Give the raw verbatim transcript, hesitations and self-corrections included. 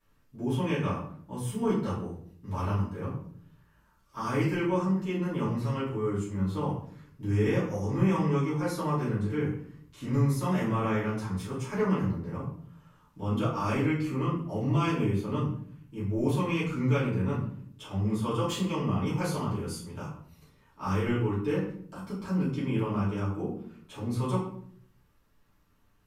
모성애가 어, 숨어있다고 말하는데요. 아이들과 함께 있는 영상을 보여주면서 뇌의 어느 영역이 활성화되는지를 기능성 엠알아이라는 장치로 촬영을 했는데요. 먼저 아이를 키우는 엄마의 뇌에서는 이 모성애의 근간이 되는 정서적 신경망이 활성화되었습니다. 아이를 볼 때 따뜻한 느낌이 일어나게 하고 정서적